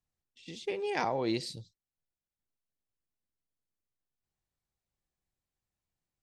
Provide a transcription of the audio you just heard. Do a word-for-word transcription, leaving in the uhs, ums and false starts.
Genial isso.